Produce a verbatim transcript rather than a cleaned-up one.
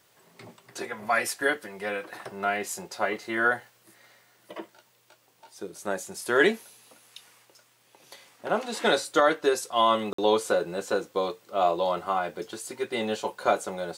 take a vice grip and get it nice and tight here so it's nice and sturdy. And I'm just going to start this on the low side, and this has both uh, low and high, but just to get the initial cuts I'm going to